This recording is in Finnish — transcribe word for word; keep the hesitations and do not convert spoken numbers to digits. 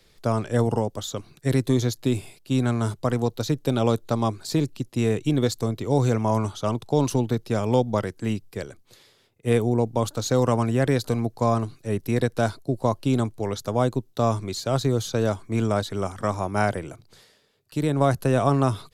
on Euroopassa. Erityisesti Kiinan pari vuotta sitten aloittama Silkkitie-investointiohjelma on saanut konsultit ja lobbarit liikkeelle. E U-lobbausta seuraavan järjestön mukaan ei tiedetä, kuka Kiinan puolesta vaikuttaa, missä asioissa ja millaisilla rahamäärillä. Kirjeenvaihtaja Anna